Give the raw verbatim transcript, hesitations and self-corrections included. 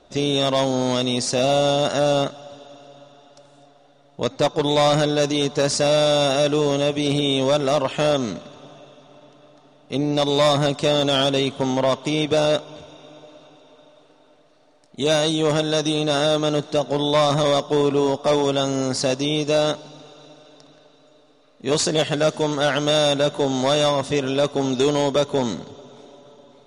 كثيرا ونساء واتقوا الله الذي تساءلون به والأرحام إن الله كان عليكم رقيبا يا أيها الذين آمنوا اتقوا الله وقولوا قولا سديدا يصلح لكم أعمالكم ويغفر لكم ذنوبكم